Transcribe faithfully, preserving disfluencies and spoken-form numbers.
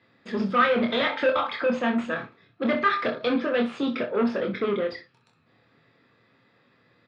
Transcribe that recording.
via an electro-optical sensor, with a backup infrared seeker also included.